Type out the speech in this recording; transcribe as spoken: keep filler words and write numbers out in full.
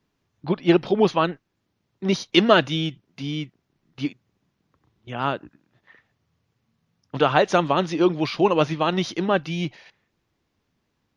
gut, ihre Promos waren nicht immer die, die, die, ja, unterhaltsam waren sie irgendwo schon, aber sie waren nicht immer die,